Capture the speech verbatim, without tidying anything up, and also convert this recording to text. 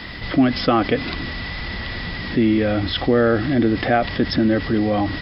point socket. The uh, square end of the tap fits in there pretty well.